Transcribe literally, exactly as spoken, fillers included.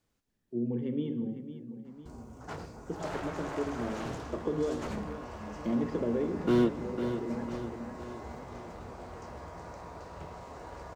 وملهمين وتاخد مثلا فيلم كقدوة، يعني نفسي ابقى زيه. امم